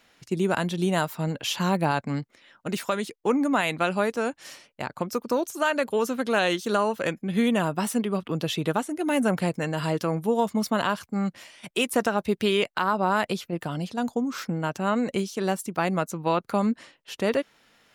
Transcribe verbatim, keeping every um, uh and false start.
Die liebe Angelina von Schargarten. Und ich freue mich ungemein, weil heute ja, kommt sozusagen der große Vergleich. Laufenten, Hühner, was sind überhaupt Unterschiede? Was sind Gemeinsamkeiten in der Haltung? Worauf muss man achten? Etc. pp. Aber ich will gar nicht lang rumschnattern. Ich lasse die beiden mal zu Wort kommen. Stellt euch